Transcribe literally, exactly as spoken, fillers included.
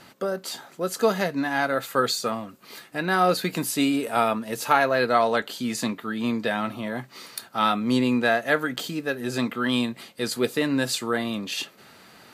But let's go ahead and add our first zone. And now, as we can see, um, it's highlighted all our keys in green down here, um, meaning that every key that is in green is within this range.